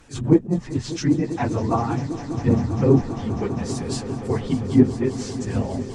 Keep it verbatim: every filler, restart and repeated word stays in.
His witness is treated as alive, then both ye witnesses, for he gives it still.